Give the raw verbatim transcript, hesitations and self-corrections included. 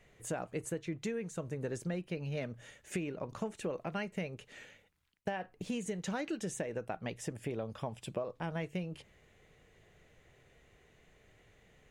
itself. It's that you're doing something that is making him feel uncomfortable. And I think that he's entitled to say that that makes him feel uncomfortable. And I think